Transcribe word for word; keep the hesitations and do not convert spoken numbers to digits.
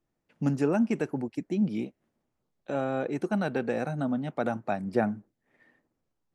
Menjelang kita ke Bukit Tinggi, eh, itu kan ada daerah namanya Padang Panjang.